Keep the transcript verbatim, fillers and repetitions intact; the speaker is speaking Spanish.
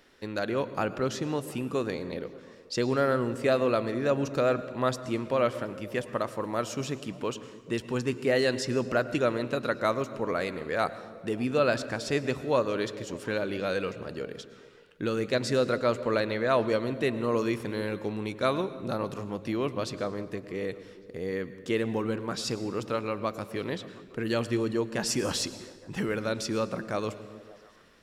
calendario al próximo cinco de enero. Según han anunciado, la medida busca dar más tiempo a las franquicias para formar sus equipos después de que hayan sido prácticamente atracados por la N B A, debido a la escasez de jugadores que sufre la Liga de los Mayores. Lo de que han sido atracados por la N B A obviamente no lo dicen en el comunicado, dan otros motivos, básicamente que eh, quieren volver más seguros tras las vacaciones, pero ya os digo yo que ha sido así, de verdad han sido atracados